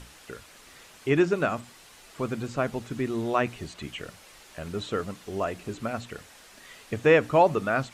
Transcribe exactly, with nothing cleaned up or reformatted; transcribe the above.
It is enough for the disciple to be like his teacher, and the servant like his master. If they have called the master